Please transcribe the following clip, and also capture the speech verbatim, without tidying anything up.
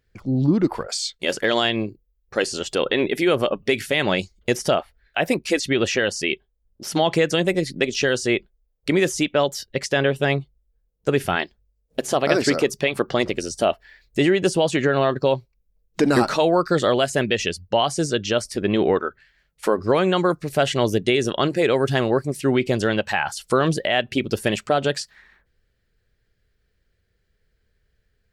ludicrous. Yes, airline prices are still, and if you have a big family, it's tough. I think kids should be able to share a seat. Small kids, don't you think they could share a seat? Give me the seatbelt extender thing. They'll be fine. It's tough. I got I three so. kids paying for plane tickets. It's tough. Did you read this Wall Street Journal article? Did not. Your coworkers are less ambitious. Bosses adjust to the new order. For a growing number of professionals, the days of unpaid overtime and working through weekends are in the past. Firms add people to finish projects.